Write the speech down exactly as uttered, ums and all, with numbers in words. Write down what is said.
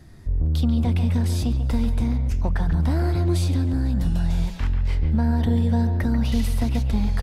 君だけが知っていて他の誰も知らない名前、丸い輪っかを引っ提げて